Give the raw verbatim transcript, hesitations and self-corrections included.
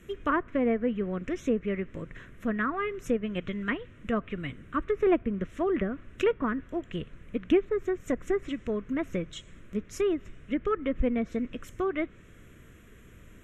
path wherever you want to save your report. For now, I am saving it in my document. After selecting the folder, click on OK. It gives us a success report message which says report definition exported